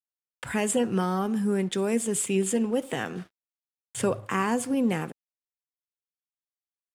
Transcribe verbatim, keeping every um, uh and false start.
present mom who enjoys the season with them. So as we navigate